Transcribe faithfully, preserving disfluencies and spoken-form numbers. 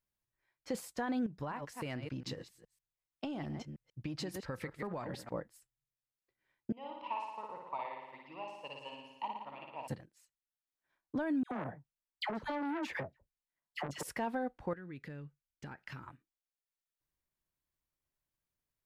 to stunning black sand beaches and beaches perfect for water sports. No passport required for U S citizens and permanent residents. Learn more and plan your trip at discover puerto rico dot com.